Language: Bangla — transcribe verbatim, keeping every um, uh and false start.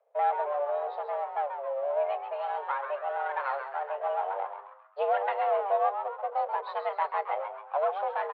জীবনটাকে উপভোগ করতে চাই, তার সাথে টাকা চাই, অবশ্যই